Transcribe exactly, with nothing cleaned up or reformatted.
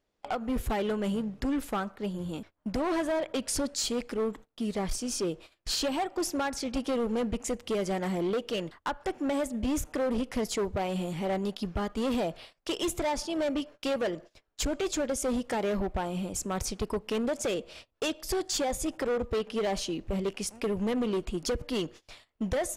अब भी फाइलों में ही धूल फांक रही हैं। दो हज़ार एक सौ छह करोड़ की राशि से शहर को स्मार्ट सिटी के रूप में विकसित किया जाना है, लेकिन अब तक महज बीस करोड़ ही खर्च हो पाए हैं। हैरानी की बात यह है कि इस राशि में भी केवल छोटे छोटे से ही कार्य हो पाए हैं। स्मार्ट सिटी को केंद्र से एक सौ छियासी करोड़ रुपए की राशि पहली किस्त के रूप में मिली थी, जबकि दस